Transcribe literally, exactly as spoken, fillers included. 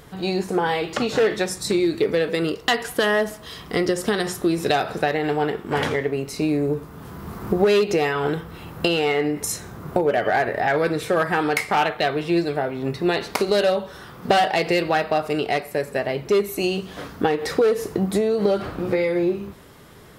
Used my t-shirt just to get rid of any excess and just kind of squeeze it out because I didn't want it, my hair to be too way down and or whatever. I, I wasn't sure how much product I was using, if I was using too much, too little, but I did wipe off any excess that I did see. My twists do look very